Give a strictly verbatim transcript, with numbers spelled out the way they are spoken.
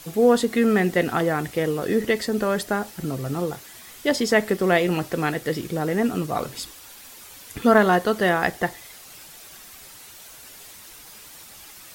vuosikymmenten ajan kello yhdeksäntoista nolla nolla. Ja sisäkkö tulee ilmoittamaan, että illallinen on valmis. Lorelai toteaa, että